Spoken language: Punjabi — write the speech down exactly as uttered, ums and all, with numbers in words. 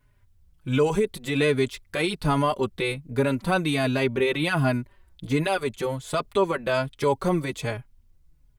ਲੋਹਿਤ ਜ਼ਿਲ੍ਹੇ ਵਿੱਚ ਕਈ ਥਾਵਾਂ ਉੱਤੇ ਗ੍ਰੰਥਾਂ ਦੀਆਂ ਲਾਇਬ੍ਰੇਰੀਆਂ ਹਨ, ਜਿਨ੍ਹਾਂ ਵਿੱਚੋਂ ਸਭ ਤੋਂ ਵੱਡਾ ਚੌਖਮ ਵਿੱਚ ਹੈ।